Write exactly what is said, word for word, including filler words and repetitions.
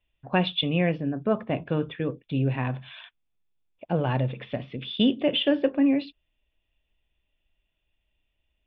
questionnaires in the book that go through, do you have a lot of excessive heat that shows up on your